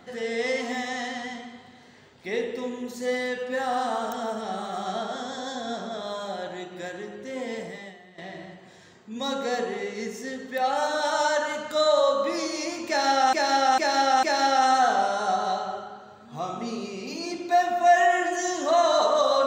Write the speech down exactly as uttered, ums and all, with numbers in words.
हैं कि तुमसे प्यार करते हैं, मगर इस प्यार को भी क्या क्या क्या क्या हम ही पे फर्ज हो